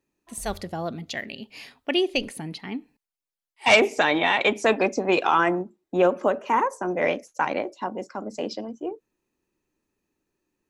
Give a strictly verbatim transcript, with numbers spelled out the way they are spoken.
the self-development journey. What do you think, Sunshine? Hey, Sonia. It's so good to be on your podcast. I'm very excited to have this conversation with you.